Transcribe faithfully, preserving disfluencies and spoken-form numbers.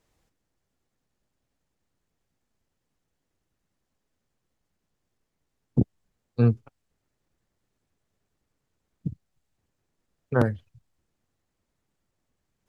مم. ماشي.